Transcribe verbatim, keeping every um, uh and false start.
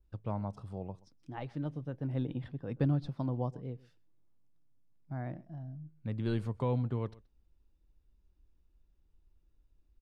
de plan had gevolgd? Nou, ik vind dat altijd een hele ingewikkelde. Ik ben nooit zo van de what if. Maar, uh... Nee, die wil je voorkomen door het